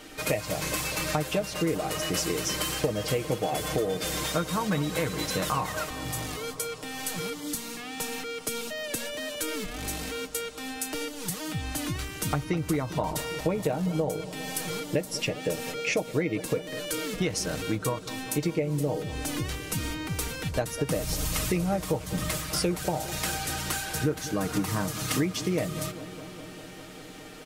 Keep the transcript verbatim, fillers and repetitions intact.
Better. I just realized this is gonna take a while for of how many areas there are. I think we are halfway done, lol. Let's check the shop really quick. Yes sir, we got it again, lol. That's the best thing I've gotten so far. Looks like we have reached the end.